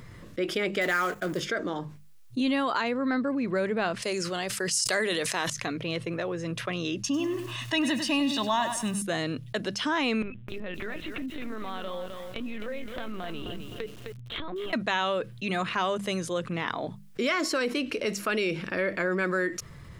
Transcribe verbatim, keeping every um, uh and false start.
They can't get out of the strip mall. You know, I remember we wrote about figs when I first started at Fast Company. I think that was in twenty eighteen. Things have changed a lot since then. At the time, you had a direct-to-consumer model, and you'd raise some money. But, but tell me about, you know, how things look now. Yeah, so I think it's funny. I, I remember